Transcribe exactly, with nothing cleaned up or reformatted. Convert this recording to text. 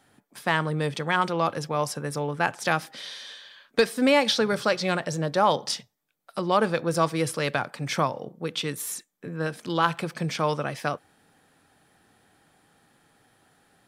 family moved around a lot as well, so there's all of that stuff. But for me, actually reflecting on it as an adult, a lot of it was obviously about control, which is the lack of control that I felt.